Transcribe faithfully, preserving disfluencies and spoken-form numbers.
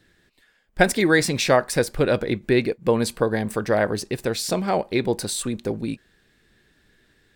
Penske Racing Sharks has put up a big bonus program for drivers if they're somehow able to sweep the week.